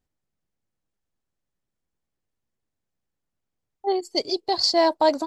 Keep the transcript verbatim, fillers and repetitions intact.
Ouais, c'est hyper cher. Par exemple,